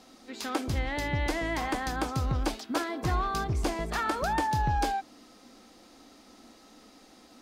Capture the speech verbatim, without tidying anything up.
Chantel, my dog says, ah, woo!